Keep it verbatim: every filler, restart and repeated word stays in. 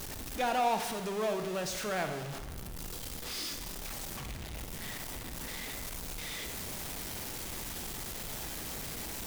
got off of the road less traveled.